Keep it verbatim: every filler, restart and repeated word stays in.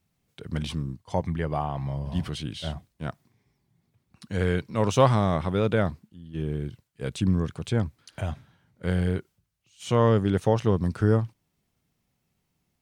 at man ligesom... Kroppen bliver varm. Og... Lige præcis, ja. ja. Øh, når du så har, har været der i øh, ja, ti minutter et kvarter, ja. øh, så vil jeg foreslå, at man kører